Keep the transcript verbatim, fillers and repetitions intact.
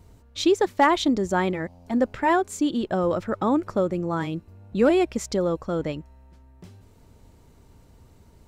She's a fashion designer and the proud C E O of her own clothing line, Joya Castillo Clothing.